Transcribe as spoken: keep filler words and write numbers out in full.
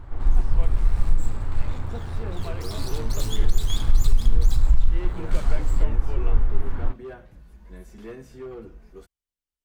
Cambia en el silencio los